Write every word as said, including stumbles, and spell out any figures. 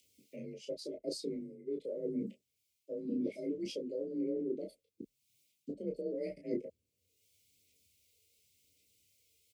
يعني الشخص اللي حاسس إن بيته آمن أو إن اللي حواليه بيشجعوه من غير ضغط ممكن يكون أي حاجة.